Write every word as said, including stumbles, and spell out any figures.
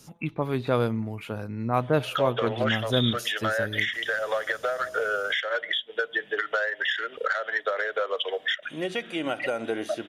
i powiedziałem mu, że nadeszła godzina zemsty za jego. Necə qiymətləndirirsiz